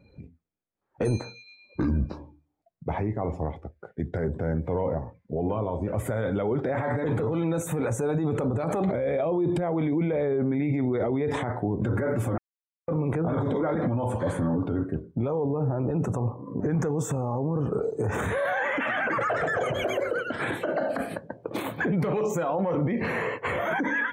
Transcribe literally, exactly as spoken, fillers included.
انت انت بحييك على صراحتك، انت انت انت رائع والله العظيم. اصل لو قلت اي حاجه انت كل الناس في الاسئله دي بتعطل قوي بتاع، واللي يقول يجي او يضحك ده بجد من كده. انا كنت اقول عليك منافق اصلا، انا قلت غير كده. لا والله انت طبعا انت. بص يا عمر انت بص يا عمر دي